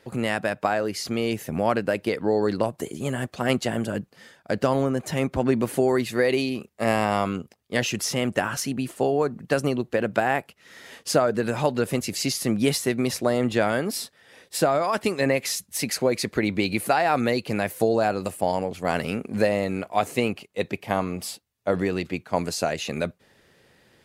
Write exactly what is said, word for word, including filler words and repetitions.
Looking now about Bailey Smith and why did they get Rory Lobb? You know, playing James O'Donnell in the team probably before he's ready. Um, you know, should Sam Darcy be forward? Doesn't he look better back? So the whole defensive system, yes, they've missed Liam Jones. So I think the next six weeks are pretty big. If they are meek and they fall out of the finals running, then I think it becomes a really big conversation. The